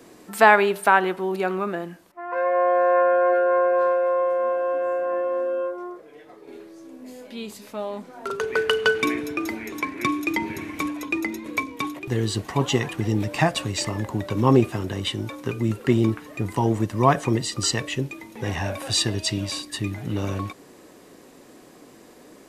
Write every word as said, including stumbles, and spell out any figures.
very valuable young woman. Beautiful. There is a project within the Catway slum called the Mummy Foundation that we've been involved with right from its inception. They have facilities to learn